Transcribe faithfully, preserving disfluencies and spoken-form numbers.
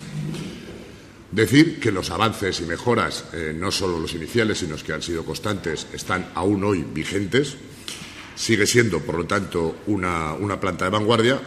Decir que los avances y mejoras, eh, no solo los iniciales, sino los que han sido constantes, están aún hoy vigentes. Sigue siendo, por lo tanto, una, una planta de vanguardia.